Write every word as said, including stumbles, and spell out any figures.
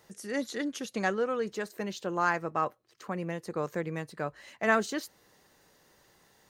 It's it's interesting. I literally just finished a live about twenty minutes ago, thirty minutes ago, and I was just